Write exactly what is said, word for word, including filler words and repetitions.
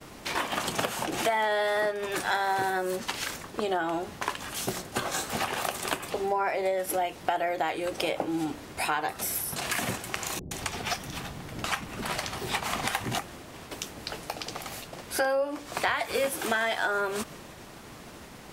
then, um, you know, the more it is like better that you get products. So that is my um